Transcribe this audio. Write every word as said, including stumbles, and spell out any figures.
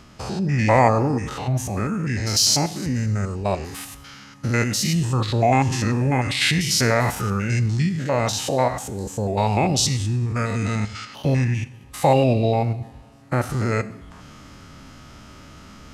Larry Humphrey has something in their life that's either drawn to what she's after and leave us thoughtful for a while. I'll see you and then only follow along after that.